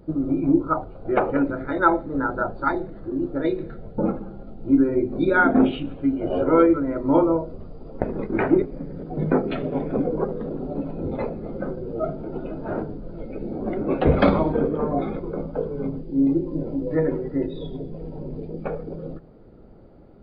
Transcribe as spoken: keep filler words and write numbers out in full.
Mijucha, wer kennt sich kein auf in der Zeit, nicht recht. Die Gia beschifte Israel und der Mono.